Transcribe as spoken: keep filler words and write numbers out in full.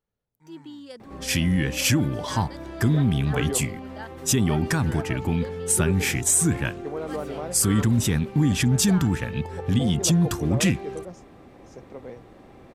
十一月十五号更名为举，现有干部职工三十四人。绥中县卫生监督人励精图治。